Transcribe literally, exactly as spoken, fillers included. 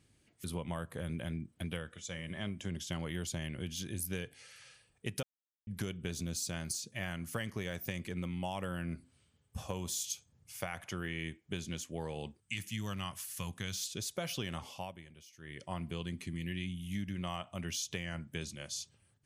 is what Mark and and and Derek are saying, and to an extent what you're saying, which is that it does make good business sense. And frankly, I think in the modern post-factory business world, if you are not focused, especially in a hobby industry, on building community, you do not understand business.